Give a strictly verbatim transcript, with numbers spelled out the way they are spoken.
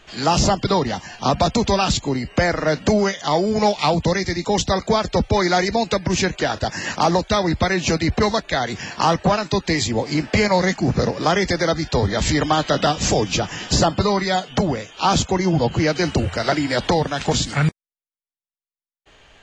La Sampdoria ha battuto l'Ascoli per due a uno, autorete di Costa al quarto, poi la rimonta brucerchiata all'ottavo, il pareggio di Pio Vaccari, al quarantottesimo in pieno recupero la rete della vittoria firmata da Foggia. Sampdoria due, Ascoli uno qui a Del Duca, la linea torna a Corsini.